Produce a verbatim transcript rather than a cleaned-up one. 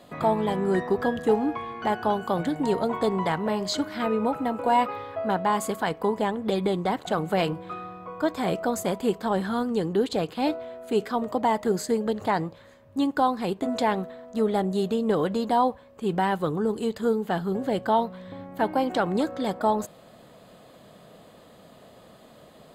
Con là người của công chúng, ba con còn rất nhiều ân tình đã mang suốt hai mươi mốt năm qua mà ba sẽ phải cố gắng để đền đáp trọn vẹn. Có thể con sẽ thiệt thòi hơn những đứa trẻ khác vì không có ba thường xuyên bên cạnh. Nhưng con hãy tin rằng dù làm gì đi nữa đi đâu thì ba vẫn luôn yêu thương và hướng về con. Và quan trọng nhất là con